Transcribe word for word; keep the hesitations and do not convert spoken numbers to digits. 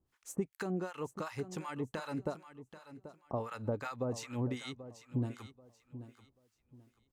ಸಿಕ್ಕಂಗ ರೊಕ್ಕ ಹೆಚ್ಚು ಮಾಡಿಟ್ಟಾರಂತ. ಅವರ ದಗಾಬಾಜಿ ನೋಡಿ ನಂಗ